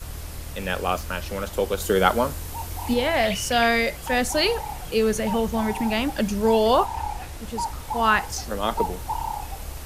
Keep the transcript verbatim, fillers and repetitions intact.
in that last match. You want to talk us through that one? Yeah, so firstly, it was a Hawthorn-Richmond game, a draw, which is quite... remarkable.